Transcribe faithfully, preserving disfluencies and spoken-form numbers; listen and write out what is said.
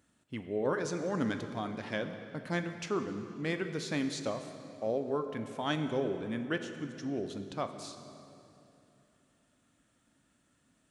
He wore as an ornament upon the head a kind of turban made of the same stuff, all worked in fine gold and enriched with jewels and tufts.